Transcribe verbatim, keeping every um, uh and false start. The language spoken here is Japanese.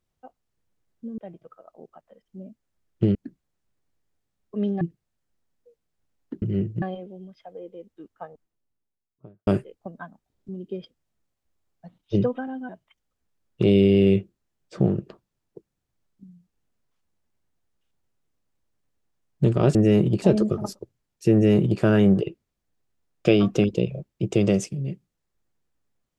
飲んだりとかが多かったですね。うん。みんなうん。英語も喋れる感はい。じで、このあのコミュニケーション、うん。人柄があって、ええそうなんだ。うんなんか、全然行きたいとかがそう、全然行かないんで、一回行ってみたいよ。行ってみたいですけどね。